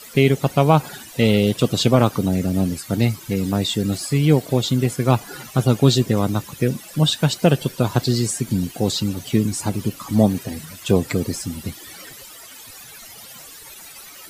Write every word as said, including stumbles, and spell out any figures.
っている方は、えー、ちょっとしばらくの間なんですかね、えー、毎週の水曜更新ですが、朝ごじではなくて、もしかしたらちょっとはちじ過ぎに更新が急にされるかもみたいな状況ですので、